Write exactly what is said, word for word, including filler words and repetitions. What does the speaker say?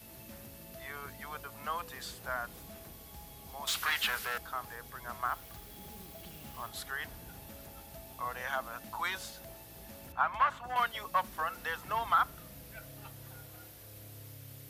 you you would have noticed that most preachers, they come, they bring a map on screen, or they have a quiz. I must warn you up front, there's no map.